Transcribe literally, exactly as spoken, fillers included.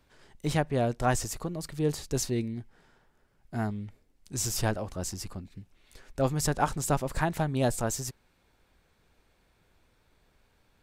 Ich habe ja dreißig Sekunden ausgewählt, deswegen ähm, ist es hier halt auch dreißig Sekunden. Darauf müsst ihr halt achten, es darf auf keinen Fall mehr als dreißig Sekunden